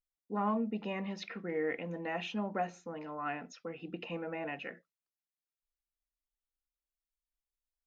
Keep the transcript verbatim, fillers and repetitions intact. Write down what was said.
Long began his career in the National Wrestling Alliance where he became a manager.